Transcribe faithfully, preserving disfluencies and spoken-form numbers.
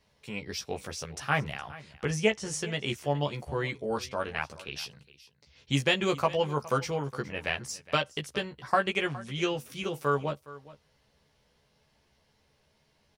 looking at your school for some time now, but has yet to submit a formal inquiry or start an application. He's been to a couple of virtual recruitment events, but it's been hard to get a real feel for what